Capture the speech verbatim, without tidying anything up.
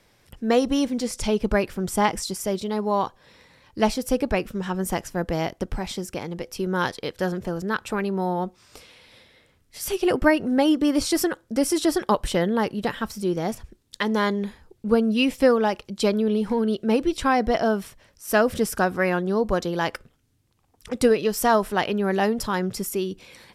Maybe even just take a break from sex. Just say, do you know what? Let's just take a break from having sex for a bit. The pressure's getting a bit too much. It doesn't feel as natural anymore. Just take a little break. Maybe this just an this is just an option. Like, you don't have to do this. And then when you feel like genuinely horny, maybe try a bit of self-discovery on your body. Like, do it yourself, like in your alone time, to see